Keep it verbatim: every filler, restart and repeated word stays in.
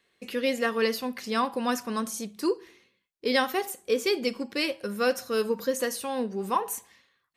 sécurise la relation client, comment est-ce qu'on anticipe tout. Et bien en fait, essayez de découper votre, vos prestations ou vos ventes